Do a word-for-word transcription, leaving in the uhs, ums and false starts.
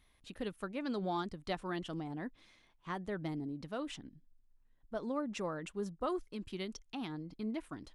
She could have forgiven the want of deferential manner, had there been any devotion. But Lord George was both impudent and indifferent.